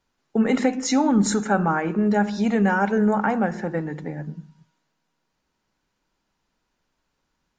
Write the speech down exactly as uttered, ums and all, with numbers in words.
Um Infektionen zu vermeiden, darf jede Nadel nur einmal verwendet werden.